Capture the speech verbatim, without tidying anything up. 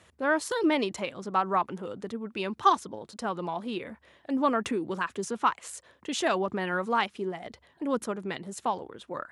There are so many tales about Robin Hood that it would be impossible to tell them all here, and one or two will have to suffice, to show what manner of life he led, and what sort of men his followers were.